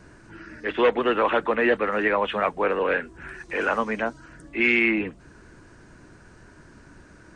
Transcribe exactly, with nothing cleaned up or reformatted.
Estuve a punto de trabajar con ella, pero no llegamos a un acuerdo en, en la nómina. Y